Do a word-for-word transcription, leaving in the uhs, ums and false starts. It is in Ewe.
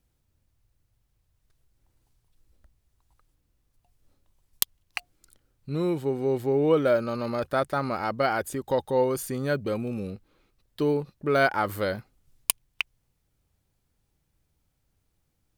Nu vovovowo le nɔnɔmetata me abe ati kɔkɔwo si nye gbemumu, to kple ave.